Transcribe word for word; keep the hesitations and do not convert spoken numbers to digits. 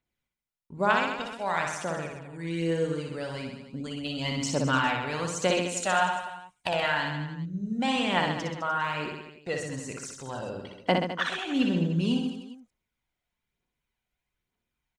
right before I started really, really leaning into my real estate stuff, and man, did my business explode. And I didn't even mean